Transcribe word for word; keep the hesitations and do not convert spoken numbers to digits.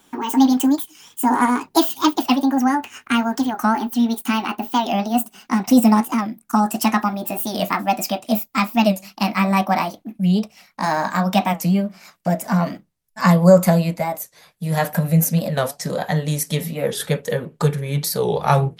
So maybe in two weeks. So uh, if, if if everything goes well, I will give you a call in three weeks' time at the very earliest. Um, please do not um call to check up on me to see if I've read the script. If I've read it and I like what I read, uh, I will get back to you. But um, I will tell you that you have convinced me enough to at least give your script a good read. So I'll